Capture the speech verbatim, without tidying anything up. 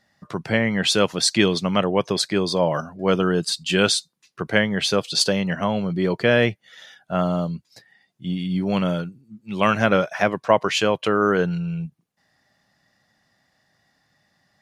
preparing yourself with skills, no matter what those skills are, whether it's just preparing yourself to stay in your home and be okay. Um, you, you want to learn how to have a proper shelter and